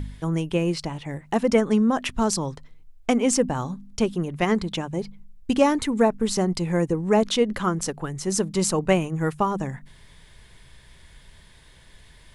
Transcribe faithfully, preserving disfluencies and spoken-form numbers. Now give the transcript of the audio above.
only gazed at her, evidently much puzzled, and Isabel, taking advantage of it, began to represent to her the wretched consequences of disobeying her father.